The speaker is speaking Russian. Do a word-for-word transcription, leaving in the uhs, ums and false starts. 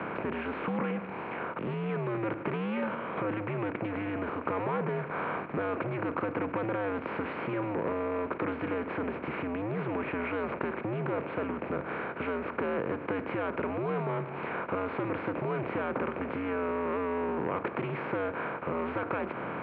режиссурой. И номер три «Любимая книга Елены Хакамады». Книга, которая понравится всем, кто разделяет ценности феминизма. Очень женская книга, абсолютно женская. Это «Театр Моэма», Сомерсет Моэм театр, где актриса в закате